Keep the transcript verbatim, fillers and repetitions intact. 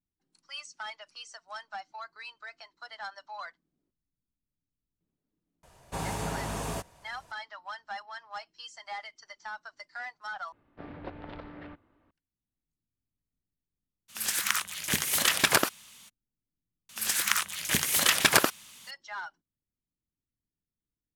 Please find a piece of one by four green brick and put it on the board. Excellent. Now find a one by one white piece and add it to the top of the current model. Good job.